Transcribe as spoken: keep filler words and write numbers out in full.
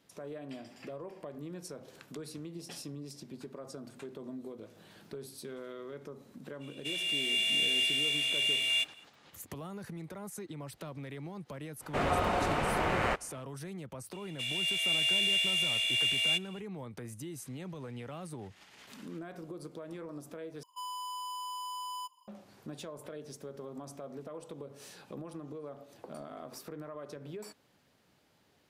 Состояние дорог поднимется до семидесяти-семидесяти пяти процентов по итогам года. То есть э, это прям резкий, э, серьезный скачок. В планах Минтрассы и масштабный ремонт Порецкого моста. Сооружение построено больше сорока лет назад, и капитального ремонта здесь не было ни разу. На этот год запланировано строительство. Начало строительства этого моста для того, чтобы можно было э, сформировать объект.